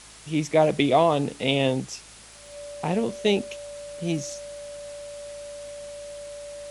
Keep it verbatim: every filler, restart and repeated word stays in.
he's got to be on, and I don't think he's